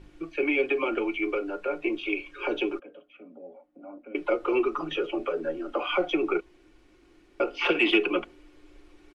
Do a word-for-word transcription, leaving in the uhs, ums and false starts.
tsami yonde manda ujin banda ta tinchi hajung ka ta chimbo na ta gang gang sha song banda ya ta hajung ka tsali je de ma